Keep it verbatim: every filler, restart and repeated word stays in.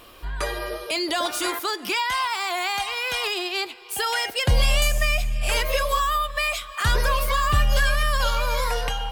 And don't you forget. So if you need me, if you want me, I'm gonna